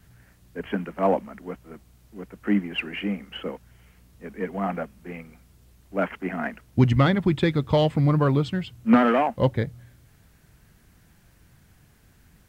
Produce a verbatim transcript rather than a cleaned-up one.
that's in development with the with the previous regime. So it, it wound up being left behind. Would you mind if we take a call from one of our listeners? Not at all. Okay.